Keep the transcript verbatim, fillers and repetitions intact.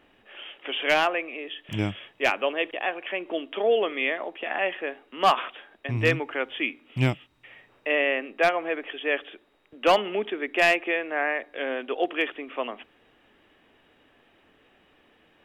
verschraling is, ja. ja, dan heb je eigenlijk geen controle meer op je eigen macht en mm-hmm. democratie. Ja. En daarom heb ik gezegd, dan moeten we kijken naar uh, de oprichting van een